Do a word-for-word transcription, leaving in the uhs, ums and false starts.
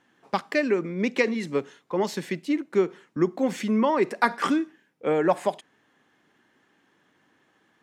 Par quel mécanisme, comment se fait-il que le confinement ait accru euh, leur fortune ?